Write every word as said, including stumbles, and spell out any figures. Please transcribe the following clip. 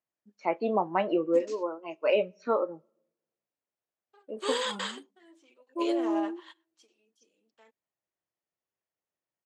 Trái tim mỏng manh yếu đuối mùa này của em sợ rồi. Em không muốn. Chị cũng nghĩ là chị chị